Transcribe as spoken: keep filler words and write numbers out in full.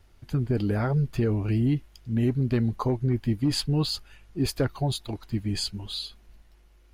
Leitende Lerntheorie neben dem Kognitivismus ist der Konstruktivismus.